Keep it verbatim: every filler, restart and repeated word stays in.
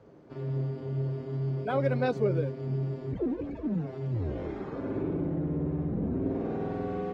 Now we're gonna mess with it.